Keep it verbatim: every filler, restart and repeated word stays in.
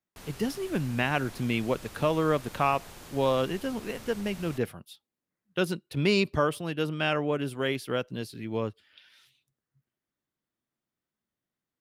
It doesn't even matter to me what the color of the cop was. It doesn't it doesn't make no difference. Doesn't to me personally, it doesn't matter what his race or ethnicity was.